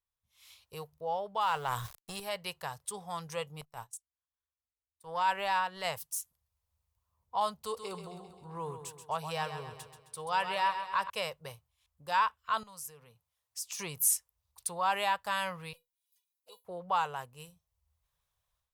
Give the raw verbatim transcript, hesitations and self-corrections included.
ịkwọ ụgbọala ihe dịka two hundred meters tụgharịa left onto Egbu Road Ohia Road tụgharịa aka ekpe gaa Anụziri Street tụgharịa aka nri ịkwọ ụgbọala gị